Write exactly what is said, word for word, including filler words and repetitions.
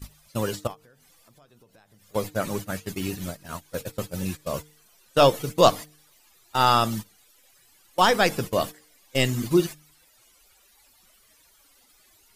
know what is soccer. I'm probably going to go back and forth. I don't know which one I should be using right now, but that's what I'm going to use both. So the book. Um, why write the book? And who's